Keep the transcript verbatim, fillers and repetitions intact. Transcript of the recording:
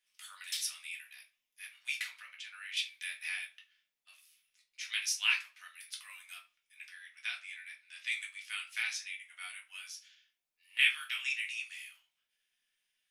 permanence on the internet. And we come from a generation that had a tremendous lack of permanence growing up in a period without the internet. And the thing that we found fascinating about it was never delete an email.